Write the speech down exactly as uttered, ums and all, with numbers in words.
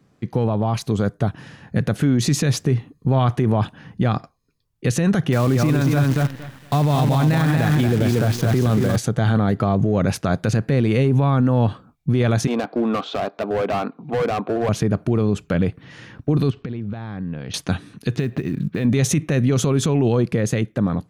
kova vastus, että, että fyysisesti vaativa ja, ja sen takia oli sinänsä avaavaa nähdä Ilves tässä tilanteessa tähän aikaan vuodesta, että se peli ei vaan ole vielä siinä kunnossa, että voidaan, voidaan puhua siitä pudotuspeli, pudotuspelin väännöistä. Et, et, en tiedä sitten, että jos olisi ollut oikea seitsemän